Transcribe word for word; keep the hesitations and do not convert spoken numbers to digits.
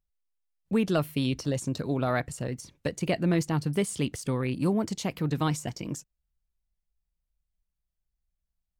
We'd love for you to listen to all our episodes, but to get the most out of this sleep story, you'll want to check your device settings.